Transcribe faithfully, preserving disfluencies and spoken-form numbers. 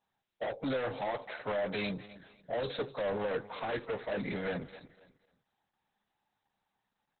Popular hot rodding also covered high-profile events.